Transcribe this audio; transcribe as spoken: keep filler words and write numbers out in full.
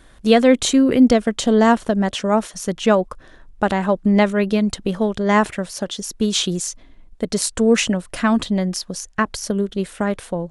The other two endeavoured to laugh the matter off as a joke, but I hope never again to behold laughter of such a species. The distortion of countenance was absolutely frightful.